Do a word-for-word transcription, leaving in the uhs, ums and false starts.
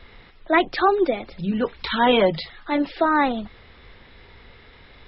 Like Tom did. You look tired. I'm fine.